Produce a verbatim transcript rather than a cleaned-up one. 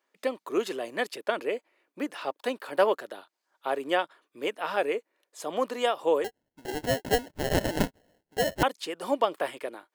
ᱢᱤᱫᱴᱟᱝ cruise liner ᱪᱮᱛᱟᱱ ᱨᱮ ᱢᱤᱫ ᱦᱟᱯᱛᱟᱧ ᱠᱷᱟᱸᱰᱟᱣ ᱟᱠᱟᱫᱟ ᱟᱨ ᱤᱧᱟᱹᱜ ᱢᱮᱫᱦᱟ ᱨᱮ ᱥᱟᱹᱢᱩᱫ ᱨᱮᱭᱟᱜ ᱦᱚᱭ ᱟᱨ ᱪᱮᱫ ᱦᱚᱸ ᱵᱟᱝ ᱛᱟᱦᱮᱸ ᱠᱟᱱᱟ ᱾